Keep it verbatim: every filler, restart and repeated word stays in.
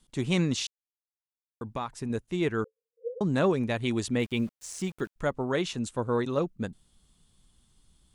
To him, the box in the theater, knowing that he was making secret preparations for her elopement.